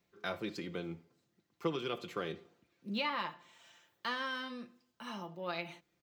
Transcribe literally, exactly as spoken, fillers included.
athletes that you've been privileged enough to train? Yeah. Um, oh, boy.